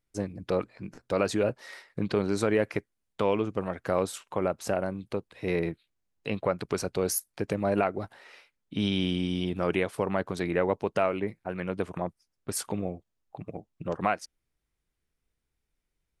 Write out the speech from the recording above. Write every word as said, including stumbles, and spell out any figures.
en, en todo- en toda la ciudad. Entonces eso haría que todos los supermercados colapsaran to- eh, en cuanto pues a todo este tema del agua y no habría forma de conseguir agua potable, al menos de forma pues como, como normal.